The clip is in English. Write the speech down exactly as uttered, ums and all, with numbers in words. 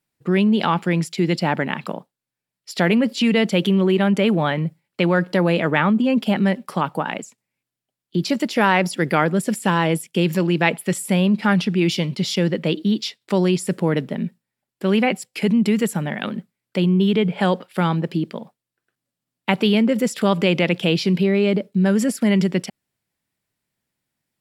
bring the offerings to the tabernacle. Starting with Judah taking the lead on day one, they worked their way around the encampment clockwise. Each of the tribes, regardless of size, gave the Levites the same contribution to show that they each fully supported them. The Levites couldn't do this on their own. They needed help from the people. At the end of this twelve-day dedication period, Moses went into the